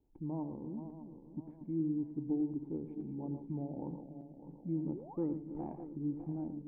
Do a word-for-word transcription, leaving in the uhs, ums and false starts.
Tomorrow, excuse the bold assertion once more, you must first pass through tonight.